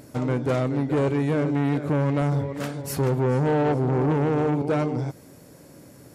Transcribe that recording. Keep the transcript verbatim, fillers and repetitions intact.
همه دم گریه میکنن صبح و غروب دم